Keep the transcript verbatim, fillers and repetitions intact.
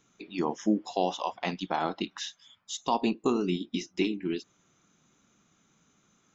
your full course of antibiotics. Stopping early is dangerous.